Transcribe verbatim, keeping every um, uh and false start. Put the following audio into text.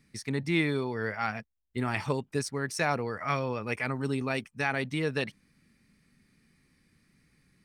he's going to do, or, uh, you know, I hope this works out, or, oh, like, I don't really like that idea that